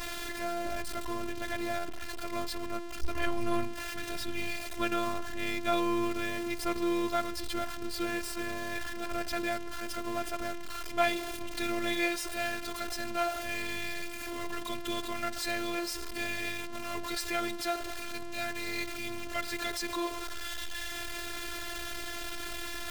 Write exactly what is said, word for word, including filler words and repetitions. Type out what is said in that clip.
Estrako lehendakariak, Carlos egunon, Jotame egunon, baita zuri. Bueno, e, gaur e, hitzordu garrantzitsua duzu ez e, arratsaldean, Estrako batzarrean. Bai, urtero legez e, tokatzen da e, kontuak onartzea edo ez, e, bueno, aurkeztea behintzat, jendearekin partekatzeko